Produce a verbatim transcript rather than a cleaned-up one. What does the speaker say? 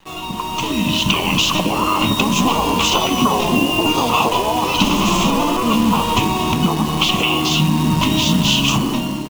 Please don't squirm. Those ropes I know will hold firm in your chest. This is true.